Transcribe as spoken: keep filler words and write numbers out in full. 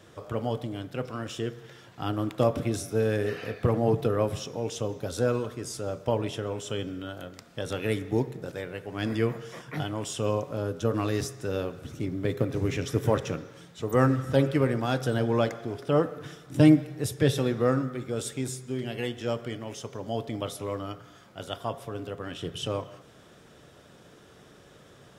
promoting entrepreneurship, and on top he's the promoter of also Gazelle. He's a publisher also in, uh, he has a great book that I recommend you, and also a journalist. Uh, he made contributions to Fortune. So Bernd, thank you very much, and I would like to third, thank especially Bernd because he's doing a great job in also promoting Barcelona as a hub for entrepreneurship. So